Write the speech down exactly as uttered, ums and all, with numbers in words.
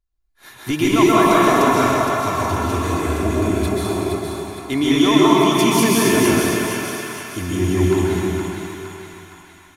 Wir gehen noch weiter. Emilio, wie tief sind wir? Emilio.